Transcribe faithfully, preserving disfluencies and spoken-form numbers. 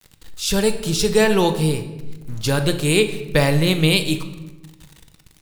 छड़े किश गै लोक हे, जद के पैह्लें में इक